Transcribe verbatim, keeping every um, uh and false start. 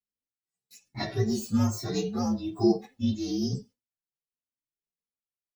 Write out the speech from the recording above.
Applaudissements sur les bancs du groupe U D I.